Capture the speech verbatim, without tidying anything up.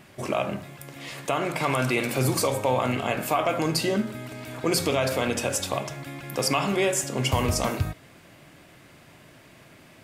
hochladen. Dann kann man den Versuchsaufbau an ein Fahrrad montieren und ist bereit für eine Testfahrt. Das machen wir jetzt und schauen uns an,